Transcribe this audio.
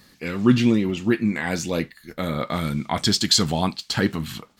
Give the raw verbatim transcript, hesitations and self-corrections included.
originally it was written as like uh, an autistic savant type of